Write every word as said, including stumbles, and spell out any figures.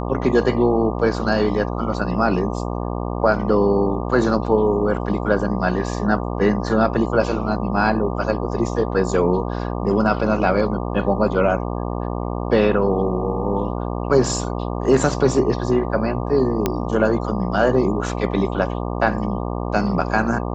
porque yo tengo pues una debilidad con los animales. Cuando pues yo no puedo ver películas de animales, si una, si una película sale un animal o pasa algo triste, pues yo de una apenas la veo me, me pongo a llorar. Pero pues esa especie específicamente yo la vi con mi madre y uf, qué película tan, tan bacana.